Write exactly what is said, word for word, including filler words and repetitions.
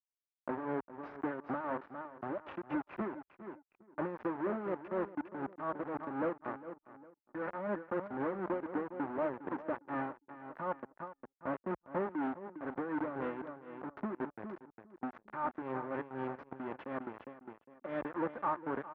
What should you choose? I mean, if there's really a choice between confidence and no confidence, you're an honest person. The only way to go through life is to have confidence. I think Kobe, at a very young age, included this. He's copying what it means to be a champion. And it looks awkward at